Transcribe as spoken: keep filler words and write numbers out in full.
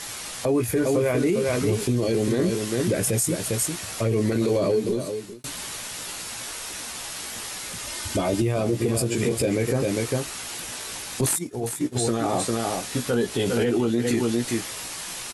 اول فيلم اتفرج عليه هو فيلم ايرون مان، ده اساسي اساسي ايرون مان اللي هو اول جزء. بعديها ممكن مثلا تشوف كابتن امريكا امريكا بصي هو في بص انا في طريقتين. الطريقه الاولى اللي انت